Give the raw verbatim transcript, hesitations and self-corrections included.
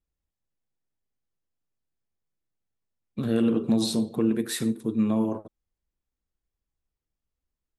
هي اللي بتنظم كل بيكسل المفروض ننور.